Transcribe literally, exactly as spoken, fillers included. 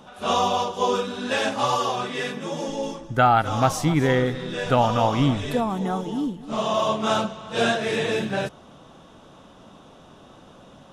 در مسیر دانایی دانایی